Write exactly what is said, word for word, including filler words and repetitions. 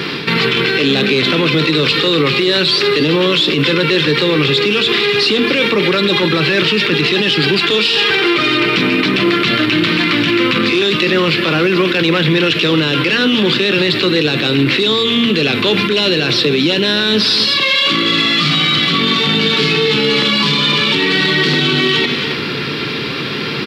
en la que estamos metidos todos los días. Tenemos intérpretes de todos los estilos, siempre procurando complacer sus peticiones, sus gustos. Y hoy tenemos para abrir boca ni más ni menos que a una gran mujer en esto de la canción, de la copla, de las sevillanas.